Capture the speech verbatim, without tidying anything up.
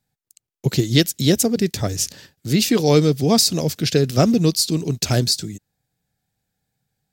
Okay, jetzt, jetzt aber Details. Wie viele Räume, wo hast du ihn aufgestellt, wann benutzt du ihn und timest du ihn?